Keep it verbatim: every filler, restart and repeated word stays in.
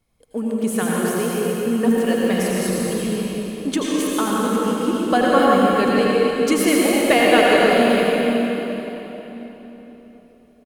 ان کسانوں سے نفرت محسوس ہوتی ہے جو اس آلودگی کی پرواہ نہیں کرتے جسے وہ پیدا کر رہے ہیں۔